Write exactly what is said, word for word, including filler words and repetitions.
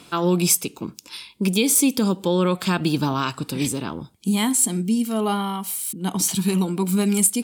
a logistiku. Kde si toho pol roka bývala, ako to vyzeralo? Já jsem bývala v, na ostrově Lombok ve městě